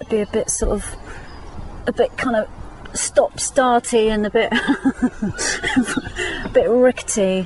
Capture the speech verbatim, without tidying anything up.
be a bit sort of, a bit kind of stop-starty and a bit, a bit rickety.